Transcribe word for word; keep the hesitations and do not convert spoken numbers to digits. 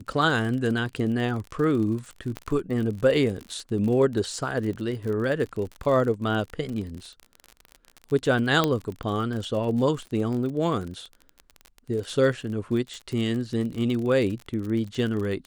declined, then I can now prove to put in abeyance the more decidedly heretical part of my opinions, which I now look upon as almost the only ones, the assertion of which tends in any way to regenerate